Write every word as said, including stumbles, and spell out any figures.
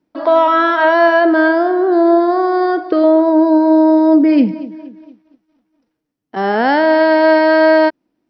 آمنتم به